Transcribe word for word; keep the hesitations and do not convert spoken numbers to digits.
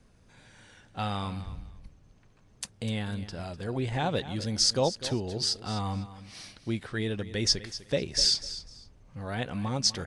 Um, and uh, there we have it. Using Sculpt Tools, um, we created a basic face, all right, a monster.